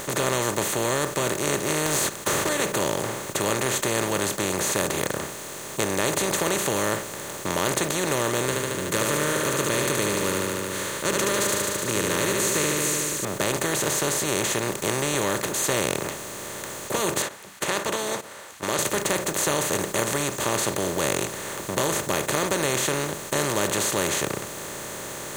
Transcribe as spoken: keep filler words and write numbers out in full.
we've gone over before, but it is critical to understand what is being said here. In nineteen twenty-four, Montague Norman, governor of the Bank of England, addressed the United States Bankers Association in New York, saying, quote, "Capital must protect itself in every possible way, both by combination and legislation."